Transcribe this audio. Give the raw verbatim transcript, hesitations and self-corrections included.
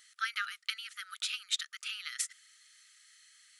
Find out if any of them were changed at the tailor's.